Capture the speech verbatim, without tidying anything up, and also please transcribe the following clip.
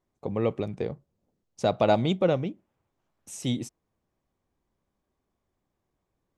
¿Cómo lo planteo? O sea, para mí, para mí, sí,